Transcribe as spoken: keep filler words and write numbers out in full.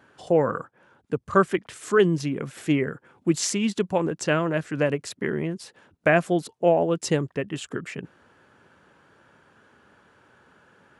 horror, the perfect frenzy of fear, which seized upon the town after that experience, baffles all attempt at description.